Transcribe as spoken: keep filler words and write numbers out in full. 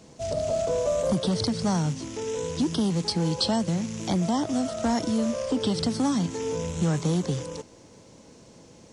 The gift of love. You gave it to each other, and that love brought you the gift of life, your baby.